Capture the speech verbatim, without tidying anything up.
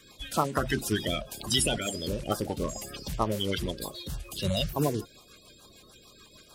感覚っていうか、時差があるのね、あそこと、奄美大島とは。じゃない？奄美。